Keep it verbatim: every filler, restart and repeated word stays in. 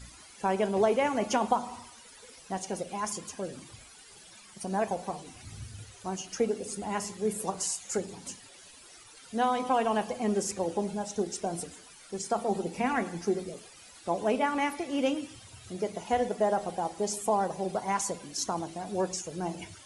Try to get them to lay down, they jump up. That's because the acid's hurting them. It's a medical problem. Why don't you treat it with some acid reflux treatment? No, you probably don't have to endoscope them. That's too expensive. There's stuff over the counter you can treat it with. Don't lay down after eating, and get the head of the bed up about this far to hold the acid in the stomach. That works for me.